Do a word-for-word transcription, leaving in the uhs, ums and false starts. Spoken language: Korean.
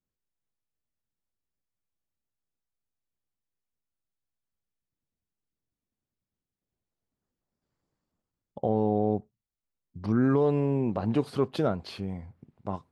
어, 물론 만족스럽진 않지. 막